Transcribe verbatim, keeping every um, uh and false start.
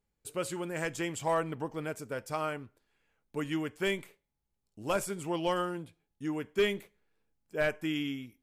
especially when they had James Harden, the Brooklyn Nets at that time. But you would think lessons were learned. You would think that the